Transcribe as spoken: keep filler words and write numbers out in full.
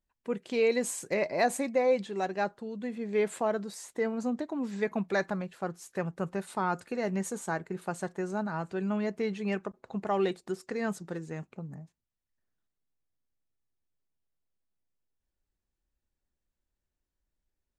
Porque eles, é- essa ideia de largar tudo e viver fora do sistema, eles não tem como viver completamente fora do sistema, tanto é fato que ele é necessário que ele faça artesanato. Ele não ia ter dinheiro para comprar o leite das crianças, por exemplo, né?